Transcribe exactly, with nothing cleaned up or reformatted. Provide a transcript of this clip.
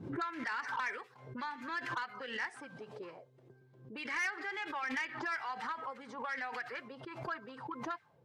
বিক্ৰম দাস আৰু মহম্মদ আব্দুল্লাহ সিদ্দিকীয়ে। বিধায়কজনে বৰ্ণাঢ্যৰ অভাৱ অভিযোগৰ লগতে বিশেষকৈ বিশুদ্ধ